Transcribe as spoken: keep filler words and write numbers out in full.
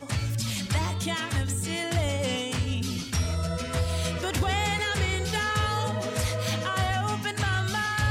that kind of silly. But when